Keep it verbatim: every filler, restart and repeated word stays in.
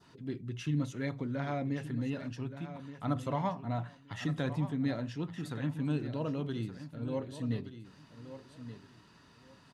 ب- بتشيل المسؤوليه كلها مية في المية انشيلوتي. انا بصراحه انا هشيل تلاتين في المية انشيلوتي و70% الاداره اللي هو بيريز اللي هو رئيس النادي.